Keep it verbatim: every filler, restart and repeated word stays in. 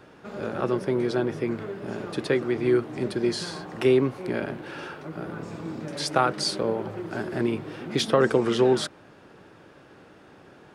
Uh, I don't think there's anything uh, to take with you into this game, uh, uh, stats or uh, any historical results.